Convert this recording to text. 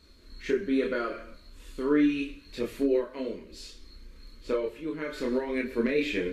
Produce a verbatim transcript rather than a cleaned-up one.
should be about three to four ohms. So if you have some wrong information,